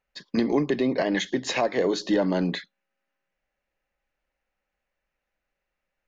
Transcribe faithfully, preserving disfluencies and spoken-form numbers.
Nimm unbedingt eine Spitzhacke aus Diamant.